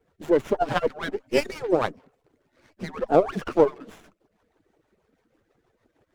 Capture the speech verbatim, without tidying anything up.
Because Saul had with anyone, he would always close